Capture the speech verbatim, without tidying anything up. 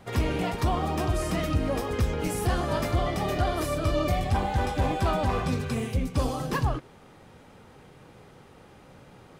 Quem é como o Senhor, que salva como o nosso Deus. Quem pode, quem pode.